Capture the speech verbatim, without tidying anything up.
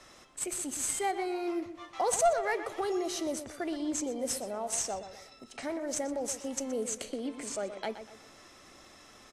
sixty-seven. Also, the red coin mission is pretty easy in this one also. It kind of resembles Hazing Maze Cave, because, like, I